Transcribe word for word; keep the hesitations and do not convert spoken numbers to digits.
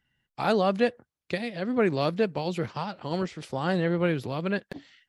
I loved it. Okay. Everybody loved it. Balls were hot. Homers were flying. Everybody was loving it.